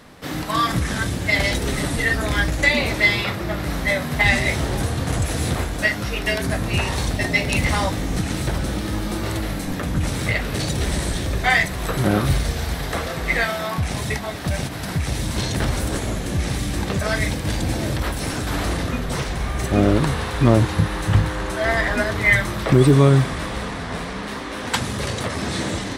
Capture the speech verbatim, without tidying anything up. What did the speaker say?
Mom contacted because she doesn't want to say anything until they okay. But she knows that we that they need help. Yeah. Alright. Yeah. So we'll be home soon. I love you. Alright. Bye. Alright, I love you. Me too, bye.